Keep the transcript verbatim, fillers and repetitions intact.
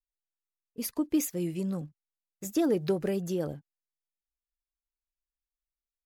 Искупи свою вину. Сделай доброе дело.